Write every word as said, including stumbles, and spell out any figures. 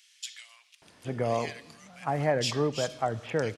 ago, I had a group at our church